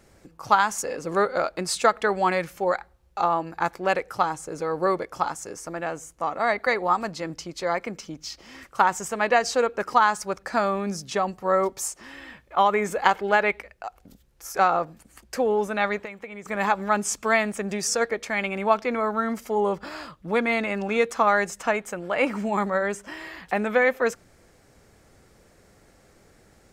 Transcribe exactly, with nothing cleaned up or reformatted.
classes. An instructor wanted for um, athletic classes or aerobic classes. So my dad thought, all right, great, well, I'm a gym teacher. I can teach classes. So my dad showed up to class with cones, jump ropes, all these athletic uh, tools and everything, thinking he's going to have them run sprints and do circuit training. And he walked into a room full of women in leotards, tights, and leg warmers. And the very first